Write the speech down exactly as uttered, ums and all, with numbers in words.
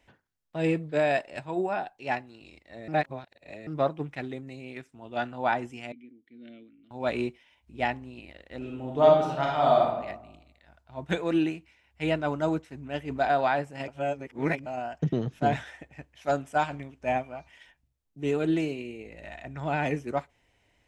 طيب آه، هو يعني آه، هو آه، برضه مكلمني في موضوع ان هو عايز يهاجر وكده، وان هو ايه يعني الموضوع بصراحة يعني. هو بيقول لي هي نونوت في دماغي بقى وعايز اهاجر ف... ف... فانصحني وبتاع. ف- بيقول لي ان هو عايز يروح